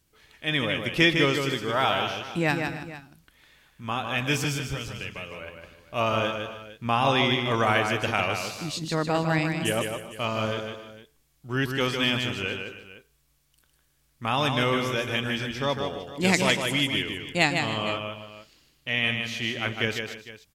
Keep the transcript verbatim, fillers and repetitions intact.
Anyway, anyway the kid, the kid goes, goes to the garage. garage. Yeah. yeah. yeah. Mo- and this is in present day, by the way. Uh, Molly arrives at the house. Doorbell rings. Yep. Uh, Ruth goes and answers it. Molly knows that Henry's in trouble, just like we do. Yeah. Uh, and she, I guess,